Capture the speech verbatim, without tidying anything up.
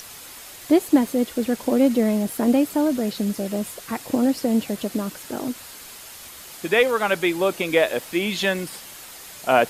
This message was recorded during a Sunday celebration service at Cornerstone Church of Knoxville. Today we're going to be looking at Ephesians uh,